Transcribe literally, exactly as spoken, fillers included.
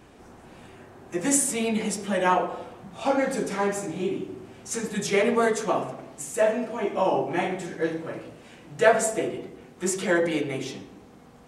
And this scene has played out hundreds of times in Haiti since the January twelfth, seven point oh magnitude earthquake devastated this Caribbean nation.